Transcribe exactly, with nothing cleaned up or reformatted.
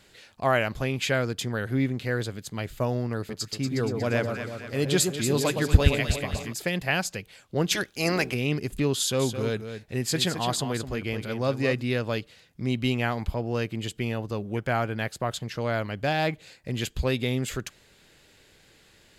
all right, I'm playing Shadow of the Tomb Raider. Who even cares if it's my phone or if it's a T V or whatever? And it just feels like you're playing Xbox. It's fantastic. Once you're in the game, it feels so good. And it's such an awesome way to play games. I love the idea of like me being out in public and just being able to whip out an Xbox controller out of my bag and just play games for